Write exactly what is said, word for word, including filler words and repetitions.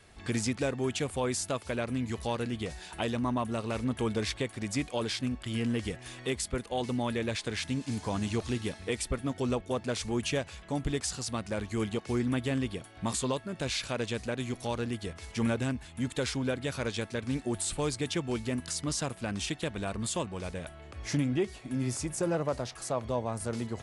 Kreditlar bo'yicha foiz stavkalarining yuqoriligi, aylanma mablag'larni to'ldirishga kredit olishning qiyinligi, eksport oldi moliyalashtirishning imkoni yo'qligi, eksportni qo'llab-quvvatlash bo'yicha kompleks xizmatlar yo'lga qo'yilmaganligi, mahsulotni tashish xarajatlari yuqoriligi, jumladan yuk tashuvlarga xarajatlarning o'ttiz foiz gacha bo'lgan qismi sarflanishi kabilar misol bo'ladi. Shuningdek, investitsiyalar va tashqi savdo vazirligi